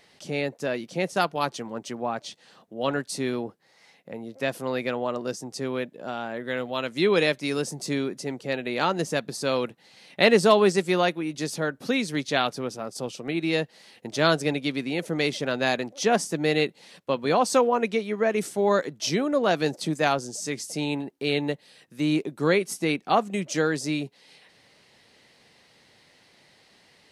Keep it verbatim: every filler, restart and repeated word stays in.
Can't uh, you can't stop watching once you watch one or two, and you're definitely going to want to listen to it. Uh, you're going to want to view it after you listen to Tim Kennedy on this episode. And as always, if you like what you just heard, please reach out to us on social media. And John's going to give you the information on that in just a minute. But we also want to get you ready for June eleventh, twenty sixteen in the great state of New Jersey.